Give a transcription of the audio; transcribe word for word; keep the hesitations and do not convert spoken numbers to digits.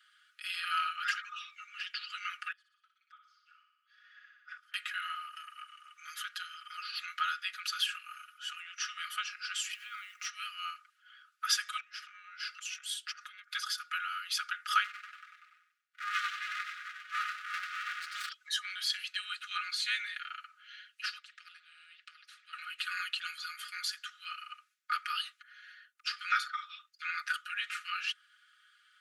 Et euh, bah, tu vois, moi j'ai toujours aimé un peu les et que euh, en fait euh, un jour je me baladais comme ça sur, euh, sur YouTube et en fait je, je suivais un YouTuber euh, assez connu, je, je pense que tu le connais peut-être, il s'appelle euh, il s'appelle Prime. Sur une de ses vidéos et tout à l'ancienne et, euh, et je crois qu'il parlait de, il parlait de football américain, qu'il en faisait en France et tout euh, à Paris. Tu vois, ça m'a interpellé, tu vois.